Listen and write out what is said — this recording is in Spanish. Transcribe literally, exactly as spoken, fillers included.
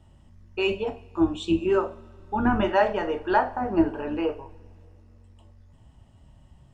Ella consiguió una medalla de plata en el relevo.